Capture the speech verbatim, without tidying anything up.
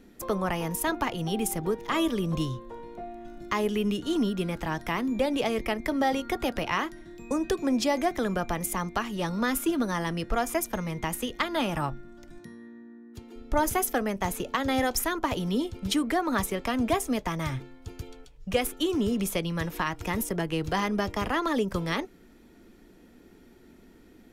Penguraian sampah ini disebut air lindi. Air lindi ini dinetralkan dan dialirkan kembali ke T P A untuk menjaga kelembapan sampah yang masih mengalami proses fermentasi anaerob. Proses fermentasi anaerob sampah ini juga menghasilkan gas metana. Gas ini bisa dimanfaatkan sebagai bahan bakar ramah lingkungan